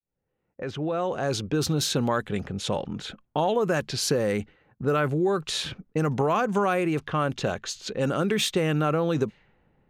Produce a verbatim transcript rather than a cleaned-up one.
as well as business and marketing consultant. All of that to say that I've worked in a broad variety of contexts and understand not only the